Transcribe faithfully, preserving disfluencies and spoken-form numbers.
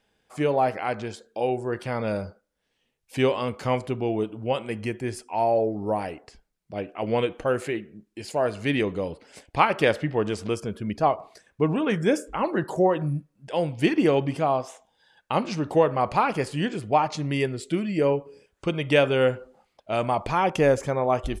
feel like I just over kind of feel uncomfortable with wanting to get this all right. Like I want it perfect as far as video goes. Podcast, people are just listening to me talk. But really this, I'm recording on video because I'm just recording my podcast. So you're just watching me in the studio, putting together uh, my podcast kind of like if